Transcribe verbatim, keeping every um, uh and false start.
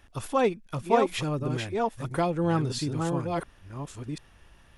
A fight, a fight, shouted the men. A crowd around to see the fun.